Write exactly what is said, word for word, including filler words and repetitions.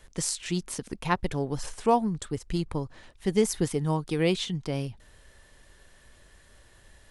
The streets of the capital were thronged with people, for this was Inauguration Day.